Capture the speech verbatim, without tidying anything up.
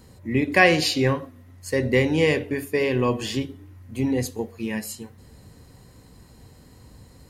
Le cas échéant, cette dernière peut faire l'objet d'une expropriation.